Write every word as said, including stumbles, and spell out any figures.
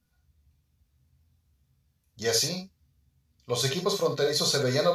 Y así, los equipos fronterizos se veían